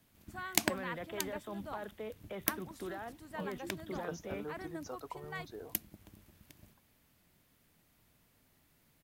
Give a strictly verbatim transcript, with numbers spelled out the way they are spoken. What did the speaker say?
De manera que ellas son parte estructural y estructurante